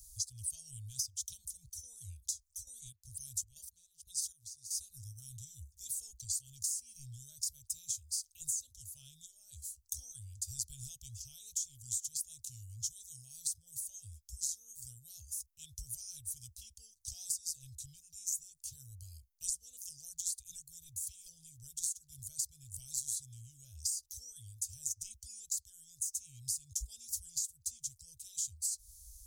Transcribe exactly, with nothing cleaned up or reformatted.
And the following message come from Corient. Corient provides wealth management services centered around you. They focus on exceeding your expectations and simplifying your life. Corient has been helping high achievers just like you enjoy their lives more fully, preserve their wealth, and provide for the people, causes, and communities they care about. As one of the largest integrated fee-only registered investment advisors in the U S, Corient has deeply experienced teams in twenty-three strategic locations.